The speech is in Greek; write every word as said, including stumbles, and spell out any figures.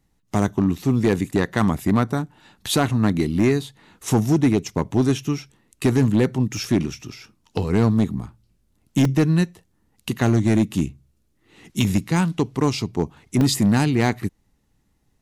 Παρακολουθούν διαδικτυακά μαθήματα, ψάχνουν αγγελίες, φοβούνται για τους παππούδες τους και δεν βλέπουν τους φίλους τους. Ωραίο μείγμα. Ίντερνετ και καλογερική. Ειδικά αν το πρόσωπο είναι στην άλλη άκρη